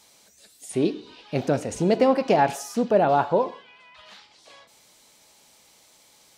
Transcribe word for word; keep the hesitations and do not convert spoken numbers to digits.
¿Sí? Entonces, si me tengo que quedar súper abajo,